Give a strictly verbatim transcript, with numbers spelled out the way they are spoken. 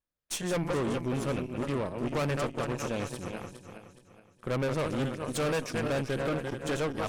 칠 년부로 이 문서는 우리와 무관해졌다고 주장했습니다. 그러면서 이전에 중단됐던 국제적